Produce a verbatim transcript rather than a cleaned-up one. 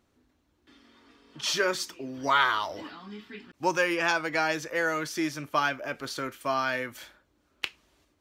Just wow. Well, there you have it, guys. Arrow Season five, Episode five.